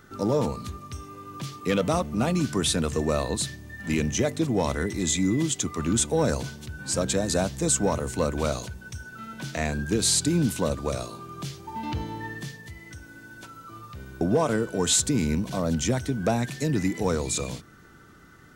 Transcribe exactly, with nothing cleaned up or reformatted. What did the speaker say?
alone. In about ninety percent of the wells, the injected water is used to produce oil, such as at this water flood well and this steam flood well. Water or steam are injected back into the oil zone.